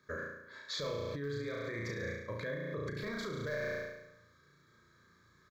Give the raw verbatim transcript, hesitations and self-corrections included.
So here's the update today, okay? Look, the cancer is bad.